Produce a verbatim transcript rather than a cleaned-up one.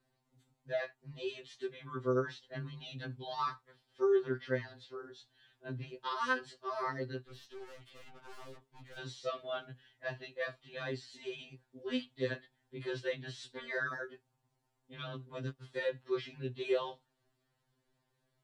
that needs to be reversed, and we need to block further transfers. And the odds are that the story came out because someone at the F D I C leaked it because they despaired, you know, with the Fed pushing the deal